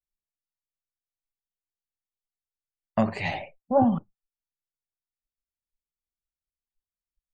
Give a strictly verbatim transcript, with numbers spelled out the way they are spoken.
Ok. Oh,